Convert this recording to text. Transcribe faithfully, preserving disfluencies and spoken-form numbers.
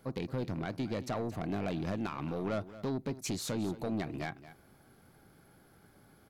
個地區同埋一啲嘅州份啦，例如喺南澳啦，都迫切需要工人嘅。